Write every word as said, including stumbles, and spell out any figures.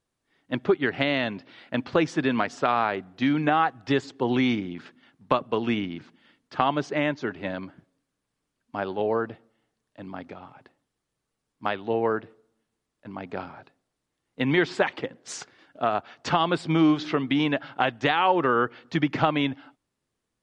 And put your hand and place it in my side. Do not disbelieve, but believe." Thomas answered him, "My Lord and my God." My Lord and my God. In mere seconds, uh, Thomas moves from being a doubter to becoming